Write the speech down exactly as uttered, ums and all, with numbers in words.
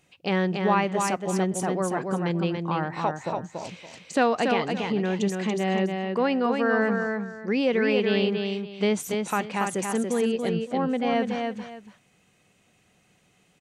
and, and why the why supplements, the supplements that we're that recommending, recommending are helpful. helpful. So, so again, again, you know, just, you know, just kind of going over, over reiterating, reiterating this, this podcast, podcast is simply, simply informative. informative